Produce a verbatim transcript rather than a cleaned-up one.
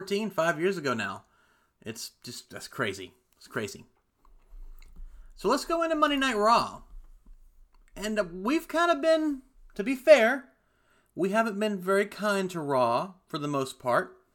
fourteen, five years ago now. It's just, that's crazy. It's crazy. So let's go into Monday Night Raw. And we've kind of been, to be fair, we haven't been very kind to Raw for the most part.